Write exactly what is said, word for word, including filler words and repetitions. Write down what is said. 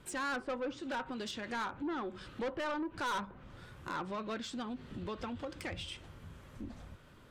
Ah, só vou estudar quando eu chegar? Não, botei ela no carro. Ah, vou agora estudar, um, botar um podcast.